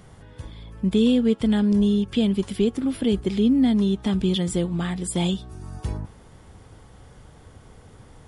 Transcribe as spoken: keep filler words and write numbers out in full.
Ndeha hoentina amin'ny mpiaino vetivety aloha Fredeline ny tamberin'izay omaly izay.